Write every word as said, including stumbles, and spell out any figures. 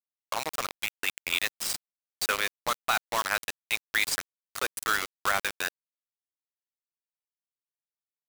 almost on a weekly cadence. So if one platform has an increase in click-through rather than